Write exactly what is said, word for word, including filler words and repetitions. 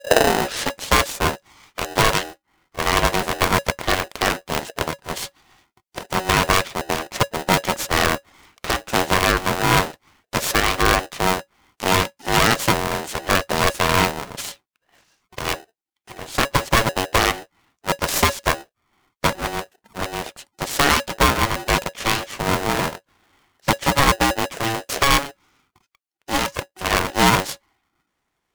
uh, successor and then having as the character is Opus. The biographical problematic style can provide around the sign to the reactions and not the referendums. And something's got to be done with the system that we've decided to go ahead and make a trade for a while. So it's going to be between ten and twelve years.